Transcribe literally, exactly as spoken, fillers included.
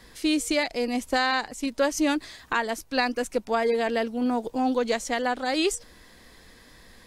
beneficia en esta situación a las plantas que pueda llegarle algún hongo, ya sea a la raíz